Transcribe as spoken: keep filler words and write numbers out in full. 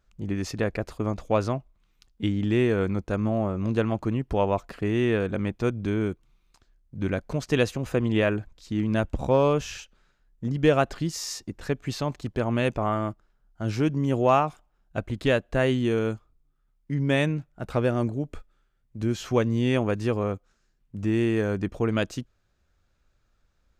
Il est décédé à quatre-vingt-trois ans et il est euh, notamment euh, mondialement connu pour avoir créé euh, la méthode de, de la constellation familiale, qui est une approche libératrice et très puissante qui permet, par un, un jeu de miroir appliqué à taille euh, humaine, à travers un groupe, de soigner, on va dire, euh, des, euh, des problématiques